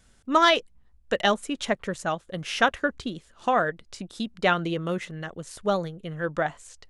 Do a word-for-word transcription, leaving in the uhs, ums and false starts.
My... But Elsie checked herself and shut her teeth hard to keep down the emotion that was swelling in her breast.